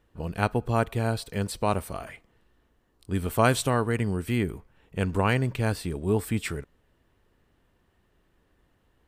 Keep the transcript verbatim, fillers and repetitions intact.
on Apple Podcast and Spotify. Leave a five-star rating review, and Brian and Cassia will feature it.